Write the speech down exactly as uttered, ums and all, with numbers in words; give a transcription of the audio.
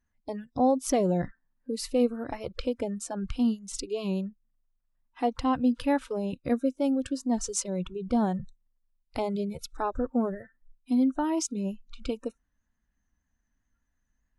and an old sailor, whose favor I had taken some pains to gain, had taught me carefully everything which was necessary to be done, and in its proper order, and advised me to take the